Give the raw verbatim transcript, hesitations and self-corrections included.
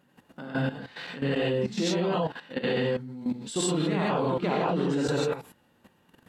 eh, dicevano, eh, sottolineavano che altro